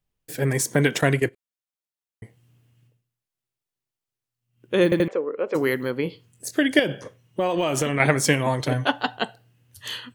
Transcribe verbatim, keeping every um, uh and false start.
and they spend it trying to get. It's a, that's a weird movie. It's pretty good. Well, it was. I don't know. I haven't seen it in a long time.